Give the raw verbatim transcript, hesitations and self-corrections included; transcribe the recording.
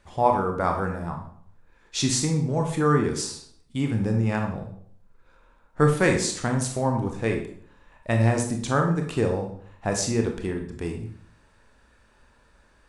hotter about her now. She seemed more furious even than the animal. Her face transformed with hate, and as determined to kill as he had appeared to be.